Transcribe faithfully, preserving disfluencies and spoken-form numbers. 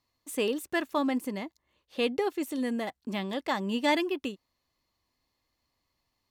Sales പെർഫോമൻസിന് head ഓഫീസിൽ നിന്ന് ഞങ്ങൾക്ക് അംഗീകാരം കിട്ടി.